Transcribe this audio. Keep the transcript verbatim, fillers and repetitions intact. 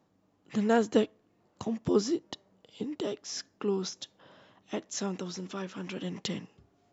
The Nasdaq Composite Index closed at seven thousand five hundred and ten.